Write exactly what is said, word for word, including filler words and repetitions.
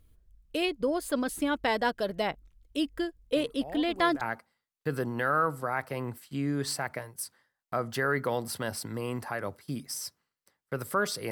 एह् दो समस्यां पैदा करदा ऐ, इक, एह् इक्कले ढांचे to the nerve-wracking few seconds of Jerry Goldsmith's main title piece. For the first